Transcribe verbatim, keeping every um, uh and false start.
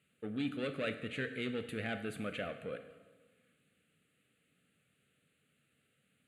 a week look like that you're able to have this much output?